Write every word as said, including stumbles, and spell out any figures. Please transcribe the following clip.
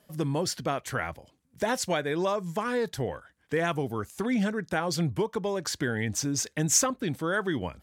the most about travel. That's why they love Viator. They have over three hundred thousand bookable experiences and something for everyone.